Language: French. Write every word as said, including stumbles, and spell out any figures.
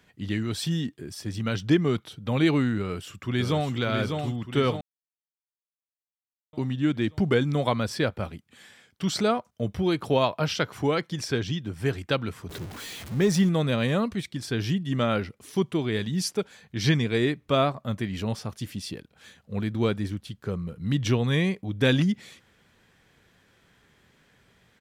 Il y a eu aussi ces images d'émeutes dans les rues, euh, sous tous les euh, angles, à toute heure, au milieu des poubelles non ramassées à Paris. Tout cela, on pourrait croire à chaque fois qu'il s'agit de véritables photos. Mais il n'en est rien puisqu'il s'agit d'images photoréalistes générées par intelligence artificielle. On les doit à des outils comme Midjourney ou Dall-E